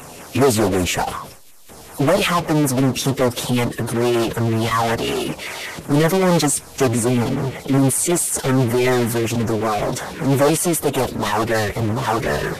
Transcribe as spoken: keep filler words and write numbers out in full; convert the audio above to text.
Here's your Risha. What happens when people can't agree on reality? When everyone just digs in and insists on their version of the world, and voices that get louder and louder.